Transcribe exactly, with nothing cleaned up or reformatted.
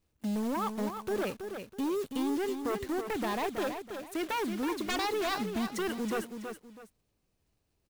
ᱱᱚᱣᱟ ᱚᱠᱛᱚ ᱨᱮ ᱤᱧ ᱤᱧᱨᱮᱱ ᱯᱟᱹᱴᱷᱩᱣᱟᱹ ᱠᱚ ᱫᱟᱨᱟᱭᱛᱮ ᱥᱮᱫᱟᱭ ᱵᱩᱡᱽ ᱵᱟᱲᱟᱭ ᱨᱮᱭᱟᱜ ᱵᱤᱪᱟᱹᱨ ᱩᱫᱩᱜ